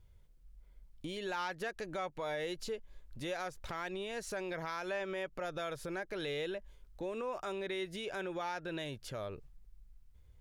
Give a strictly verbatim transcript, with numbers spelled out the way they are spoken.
ई लाजक गप अछि जे स्थानीय संग्रहालयमे प्रदर्शनक लेल कोनो अंग्रेजी अनुवाद नहि छल।